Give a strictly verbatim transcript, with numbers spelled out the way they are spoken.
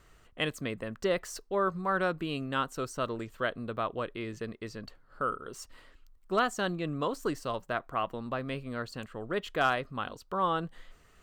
And it's made them dicks, or Marta being not so subtly threatened about what is and isn't hers. Glass Onion mostly solves that problem by making our central rich guy, Miles Braun,